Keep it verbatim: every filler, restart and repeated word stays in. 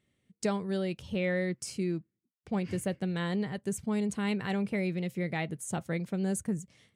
don't really care to point this at the men at this point in time. I don't care even if you're a guy that's suffering from this, because